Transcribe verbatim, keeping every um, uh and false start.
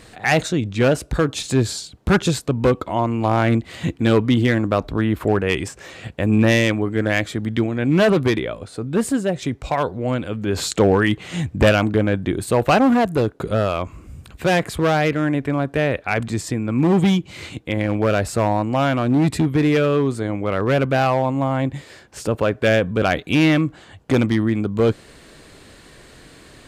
I actually just purchased this, purchased the book online, and it'll be here in about three, four days. And then we're going to actually be doing another video. So this is actually part one of this story that I'm going to do. So if I don't have the uh, facts right or anything like that, I've just seen the movie and what I saw online on YouTube videos and what I read about online, stuff like that. But I am going to be reading the book.